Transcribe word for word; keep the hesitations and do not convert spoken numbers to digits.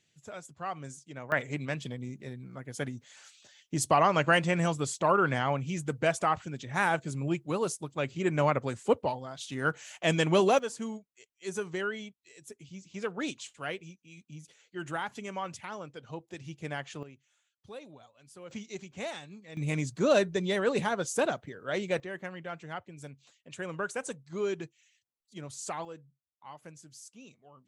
that's the problem is, you know, right. Hayden mentioned it. He, and like I said, he, he's spot on. Like Ryan Tannehill's the starter now, and he's the best option that you have because Malik Willis looked like he didn't know how to play football last year. And then Will Levis, who is a very, it's he's, he's a reach, right? He, he he's, you're drafting him on talent that hope that he can actually play well. And so if he, if he can, and, and he's good, then you really have a setup here, right? You got Derrick Henry, DeAndre Hopkins, and, and Treylon Burks. That's a good, you know, solid offensive scheme, or